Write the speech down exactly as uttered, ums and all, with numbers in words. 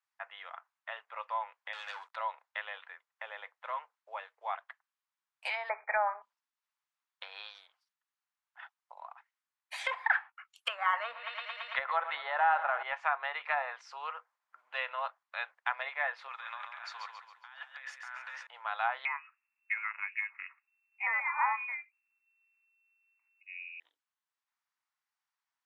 negativa, el protón, el neutrón, el, el, el electrón o el quark. El electrón. Ey. Joder. Te gané. ¿Qué cordillera atraviesa América del Sur de no eh, América del Sur de norte a sur? Alpes, Andes, Himalaya.